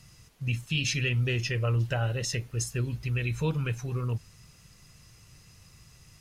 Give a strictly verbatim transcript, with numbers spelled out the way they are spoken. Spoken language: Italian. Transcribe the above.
Difficile invece valutare se queste ultime riforme furono